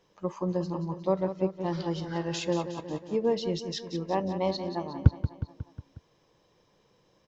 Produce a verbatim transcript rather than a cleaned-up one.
profundes del motor afecten la generació d'alternatives i es descriuran més endavant.